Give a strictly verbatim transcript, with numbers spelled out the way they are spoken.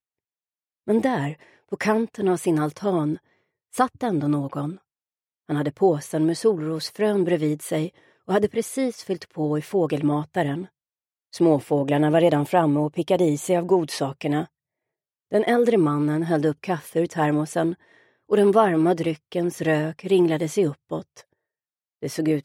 Men där, på kanten av sin altan, satt ändå någon. Han hade påsen med solrosfrön bredvid sig och hade precis fyllt på i fågelmataren. Småfåglarna var redan framme och pickade i sig av godsakerna. Den äldre mannen höll upp kaffe ur termosen och den varma dryckens rök ringlade sig uppåt. Det såg ut